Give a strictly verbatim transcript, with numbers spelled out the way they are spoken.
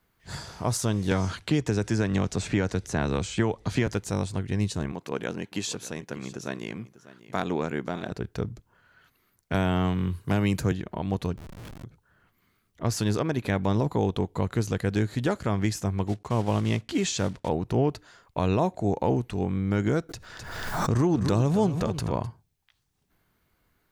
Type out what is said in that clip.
Azt mondja, kétezer-tizennyolcas Fiat ötszázas. Jó, a Fiat ötszázasnak ugye nincs nagy motorja, az még kisebb szerintem, mint az enyém. Bár lóerőben lehet, hogy több. Um, mert mint, hogy a motor... Azt mondja, az Amerikában lakóautókkal közlekedők gyakran visznek magukkal valamilyen kisebb autót a lakóautó mögött rúddal vontatva.